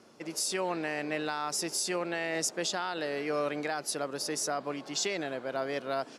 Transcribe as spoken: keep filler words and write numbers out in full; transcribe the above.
Edizione nella sezione speciale, io ringrazio la professoressa Politicenere per aver